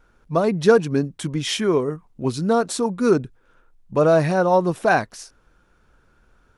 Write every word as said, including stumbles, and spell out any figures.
My judgment, to be sure, was not so good, but I had all the facts.